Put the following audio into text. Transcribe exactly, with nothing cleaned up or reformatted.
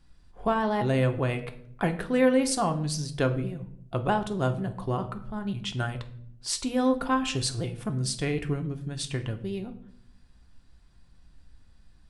While I lay awake, I clearly saw Missus W, about eleven o'clock upon each night, steal cautiously from the stateroom of Mister W.